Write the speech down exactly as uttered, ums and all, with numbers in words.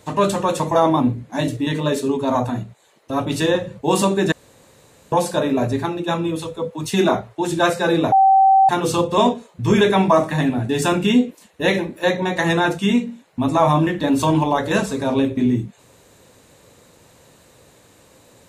छोटो छोटो छोकरा मन आज पिए के शुरू करा था तार पीछे वो सबके क्रॉस करेला जेखन कि हमनी सबके पूछीला पूछगाछ करेला सब तो दुई रकम बात कहेना जैसन कि एक एक में कहना कि मतलब हमने टेंशन होला के से कर ले पीली